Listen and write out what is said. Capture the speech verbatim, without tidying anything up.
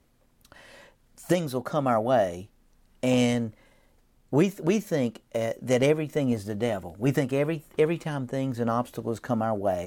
things will come our way, and we we think uh, that everything is the devil. We think every every time things and obstacles come our way,